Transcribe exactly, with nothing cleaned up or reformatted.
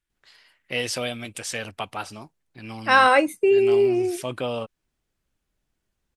es obviamente ser papás, ¿no? En un, Ay, en un sí. foco